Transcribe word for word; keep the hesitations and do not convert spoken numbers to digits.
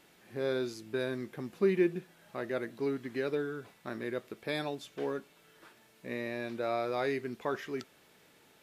has been completed. I got it glued together. I made up the panels for it, and uh, I even partially